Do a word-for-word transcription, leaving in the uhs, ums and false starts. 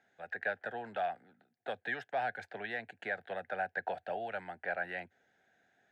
Te käytte rundaa. Te olette just vähän aikaa ollut jenkkikiertueella, te lähdette kohta uudemman kerran jenk.